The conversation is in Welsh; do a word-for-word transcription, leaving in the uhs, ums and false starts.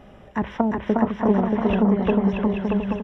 Ar ffordd